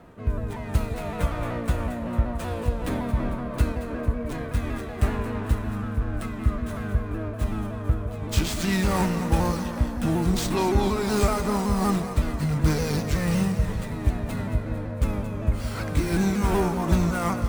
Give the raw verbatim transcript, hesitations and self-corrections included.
Just a young boy, moving slowly like a runner in a bad dream. Getting older now,